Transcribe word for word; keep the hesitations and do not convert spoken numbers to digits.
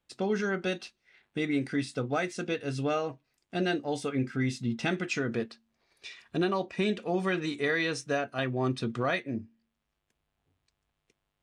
exposure a bit, maybe increase the whites a bit as well, and then also increase the temperature a bit. And then I'll paint over the areas that I want to brighten.